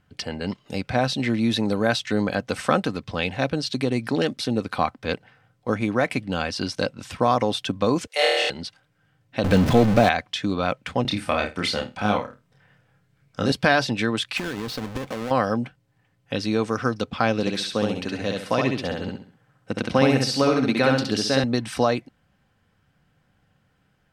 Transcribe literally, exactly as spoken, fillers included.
attendant, a passenger using the restroom at the front of the plane happens to get a glimpse into the cockpit where he recognizes that the throttles to both engines had been pulled back to about twenty-five percent power. Now, this passenger was curious and a bit alarmed as he overheard the pilot explaining to the head flight attendant that the plane had slowed and begun to descend mid-flight